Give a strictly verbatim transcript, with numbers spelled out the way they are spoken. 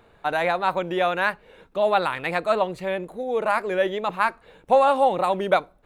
อะไรครับมาคนเดียวนะก็วันหลังนะครับก็ลองเชิญคู่รักหรืออะไรอย่างนี้มาพักเพราะว่าห้องเรามีแบบ